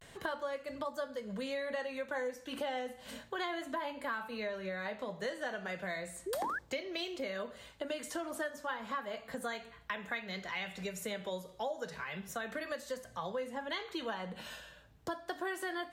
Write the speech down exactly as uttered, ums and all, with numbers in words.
public and pulled something weird out of your purse, because when I was buying coffee earlier, I pulled this out of my purse. Didn't mean to. It makes total sense why I have it, because, like, I'm pregnant. I have to give samples all the time, so I pretty much just always have an empty one. But the person at